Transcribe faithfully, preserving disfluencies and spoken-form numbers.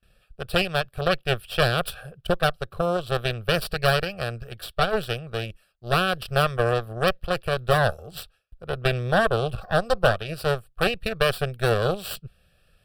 The team at Collective Shout took up the cause of investigating and exposing the large number of replica dolls that had been modelled on the bodies of prepubescent girls